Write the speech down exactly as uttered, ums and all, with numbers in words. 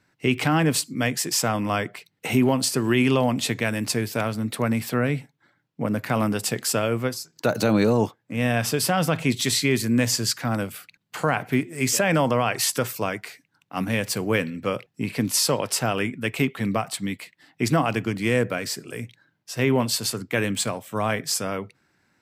he kind of makes it sound like he wants to relaunch again in two thousand twenty-three when the calendar ticks over. Don't we all? Yeah, so it sounds like he's just using this as kind of prep. He, he's saying all the right stuff like, I'm here to win, but you can sort of tell he, they keep coming back to me. He's not had a good year, basically. So he wants to sort of get himself right. So